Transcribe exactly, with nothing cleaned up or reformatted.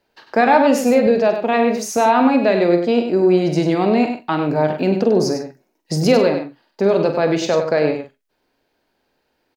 Корабль следует отправить в самый далекий и уединенный ангар интрузы. «Сделаем», – твердо пообещал Каир.